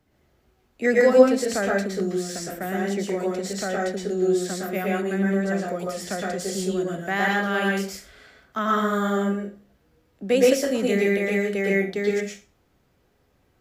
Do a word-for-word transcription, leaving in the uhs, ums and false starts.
You're going to start to lose some friends, you're going to start to lose some family members, are going to start to see you in a bad light. Um, basically, they're, they're, they're, they're